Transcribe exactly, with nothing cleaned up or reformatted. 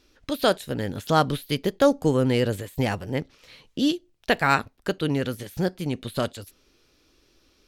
посочване на слабостите, тълкуване и разясняване и така, като ни разяснат и ни посочат